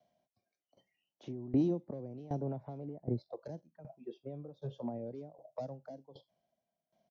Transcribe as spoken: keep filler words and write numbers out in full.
Giulio provenía de una familia aristocrática cuyos miembros en su mayoría ocuparon cargos públicos.